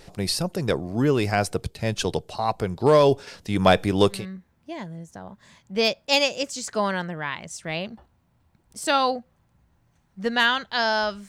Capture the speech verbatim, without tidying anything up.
Something that really has the potential to pop and grow that you might be looking. Mm, yeah, there's double that, and it, it's just going on the rise, right? So the amount of